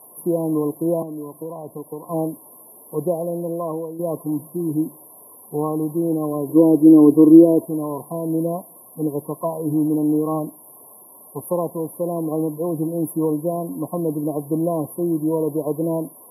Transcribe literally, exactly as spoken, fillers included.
الصيام والقيام وقراءة القرآن، وجعلنا الله وإياكم فيه والدينا وأزواجنا وذرياتنا وارحامنا من غسقائه من النيران. والصلاة والسلام على مبعوث الإنس والجان محمد بن عبد الله سيد ولد عدنان